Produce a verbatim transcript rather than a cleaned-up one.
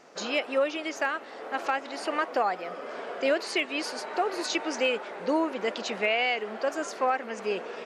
dia e hoje ainda está na fase de somatória. Tem outros serviços, todos os tipos de dúvida que tiveram, todas as formas de